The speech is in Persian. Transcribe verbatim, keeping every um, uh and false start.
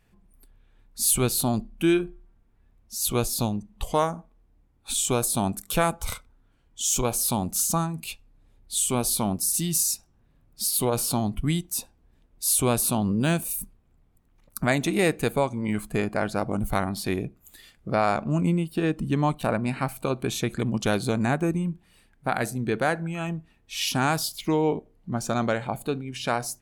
soixante-deux, soixante-trois, soixante-quatre, soixante-cinq, soixante-six, soixante-huit، soixante-neuf. و اینجا یه اتفاقی میفته در زبان فرانسه و اون اینه که دیگه ما کلمه هفتاد به شکل مجزا نداریم و از این به بعد میایم شصت رو مثلا برای هفتاد میگیم شصت